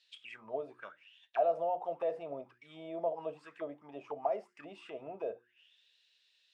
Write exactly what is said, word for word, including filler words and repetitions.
de música, elas não acontecem muito. E uma notícia que eu vi que me deixou mais triste ainda